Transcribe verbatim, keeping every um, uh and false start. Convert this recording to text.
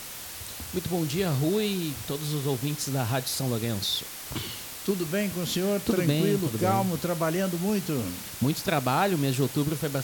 Muito bom dia, Rui, e todos os ouvintes da Rádio São Lourenço. Tudo bem com o senhor? Tudo tranquilo, bem, tudo calmo, bem. Trabalhando muito? Muito trabalho, o mês de outubro foi bastante